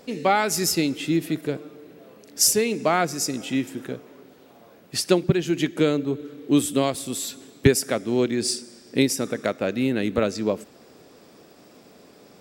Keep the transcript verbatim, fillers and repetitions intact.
base científica, sem base científica, estão prejudicando os nossos pescadores em Santa Catarina e Brasil afora.